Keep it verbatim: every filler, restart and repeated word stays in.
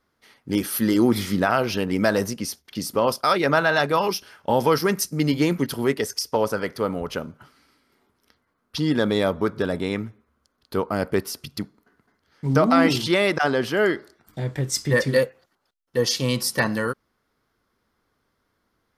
les fléaux du village, les maladies qui se, qui se passent. Ah, il y a mal à la gorge, on va jouer une petite mini-game pour trouver qu'est-ce qui se passe avec toi, mon chum. Puis le meilleur bout de la game, t'as un petit pitou. T'as Ouh. un chien dans le jeu. Un petit pitou. Le, le, le chien du Tanner.